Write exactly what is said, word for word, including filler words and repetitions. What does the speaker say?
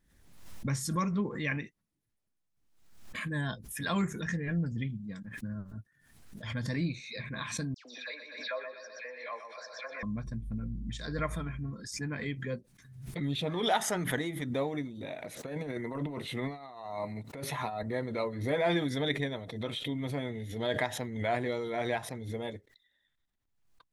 بس برضو يعني احنا في الاول وفي الاخر ريال مدريد، يعني احنا احنا تاريخ، احنا احسن فريق في الدوري الاسباني او في اسبانيا عامه. فانا مش قادر افهم احنا ناقص لنا ايه بجد. مش هنقول احسن فريق في الدوري الاسباني لان برضو برشلونه مكتسحه جامد قوي زي الاهلي والزمالك. هنا ما تقدرش تقول مثلا إن الزمالك احسن من الاهلي ولا الاهلي احسن من الزمالك.